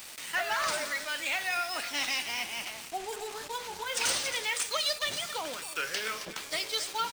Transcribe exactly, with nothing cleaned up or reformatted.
Hello, everybody. Hello. Wait, wait, wait, wait, wait, wait a minute, Nancy. Where you think you going? What the hell? They just walked